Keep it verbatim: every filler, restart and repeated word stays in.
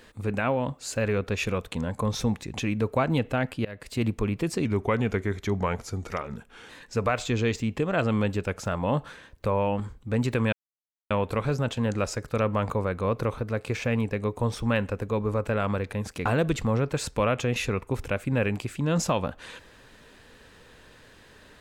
wydało serio te środki na konsumpcję, czyli dokładnie tak, jak chcieli politycy i dokładnie tak, jak chciał bank centralny. Zobaczcie, że jeśli tym razem będzie tak samo, to będzie to miało trochę znaczenia dla sektora bankowego, trochę dla kieszeni tego konsumenta, tego obywatela amerykańskiego, ale być może też spora część środków trafi na rynki finansowe.